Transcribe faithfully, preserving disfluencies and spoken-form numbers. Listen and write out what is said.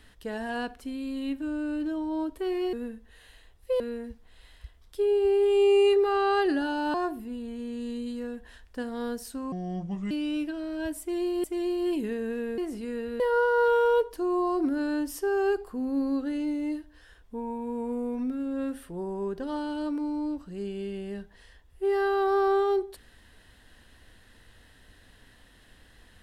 captive dans tes yeux, qui m'a la vie d'un sombre et gracieux yeux, bientôt me secourir, ou me faudra mourir. Viens